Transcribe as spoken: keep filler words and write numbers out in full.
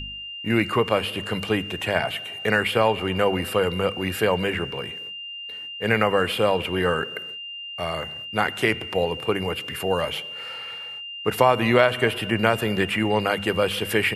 You equip us to complete the task. In ourselves, we know we fail, we fail miserably. In and of ourselves, we are uh, not capable of putting what's before us. But Father, you ask us to do nothing that you will not give us sufficient